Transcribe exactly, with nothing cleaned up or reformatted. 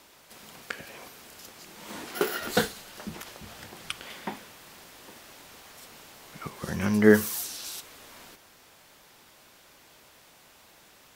Okay. Over and under.